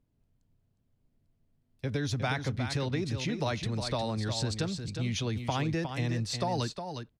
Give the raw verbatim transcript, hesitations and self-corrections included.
If there's a backup utility that you'd like to install on your system, you can usually find it and install it